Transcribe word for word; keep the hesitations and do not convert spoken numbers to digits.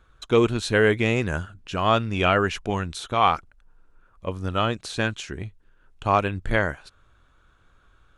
Scotus Erigena, John the Irish-born Scot of the ninth century, taught in Paris.